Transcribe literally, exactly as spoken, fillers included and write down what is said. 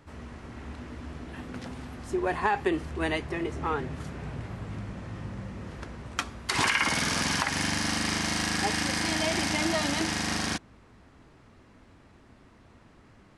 See what happened when I turn this on. As you see, ladies and gentlemen,